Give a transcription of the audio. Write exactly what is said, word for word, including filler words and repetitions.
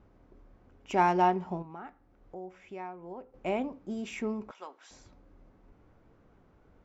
Jalan Hormat, Ophir Road and Yishun Close.